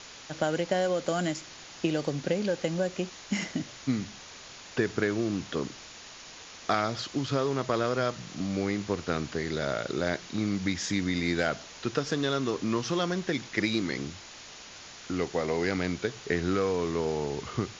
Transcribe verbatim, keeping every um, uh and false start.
la fábrica de botones, y lo compré y lo tengo aquí. Te pregunto, has usado una palabra muy importante, la, la invisibilidad. Tú estás señalando no solamente el crimen, lo cual obviamente es lo, lo,